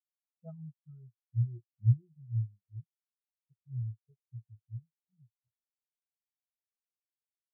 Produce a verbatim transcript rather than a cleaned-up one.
quarante-cinq de l'égalité, quatre-vingt-dix-sept, cinquante-neuf,